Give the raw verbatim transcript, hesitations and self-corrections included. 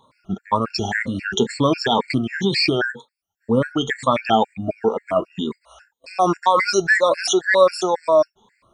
I'm honored to have you. To close out, can you just share where we can find out more about you? Um, um, maybe that's just also, uh,